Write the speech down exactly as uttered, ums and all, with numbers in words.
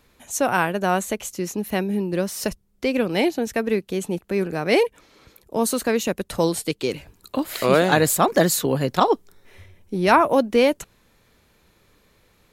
så er det da seks tusen fem hundre sytti kroner som vi skal bruke i snitt på julegaver, og så skal vi kjøpe tolv stykker. Å, fy, er det sant? Er det så høyt tall? Ja, og det